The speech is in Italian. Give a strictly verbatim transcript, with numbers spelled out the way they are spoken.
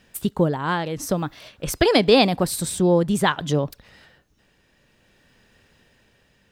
gesticolare, insomma, esprime bene questo suo disagio.